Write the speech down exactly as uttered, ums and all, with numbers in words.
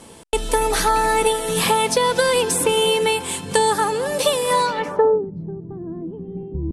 तुम्हारी है जब इसी में तो हम भी आंसू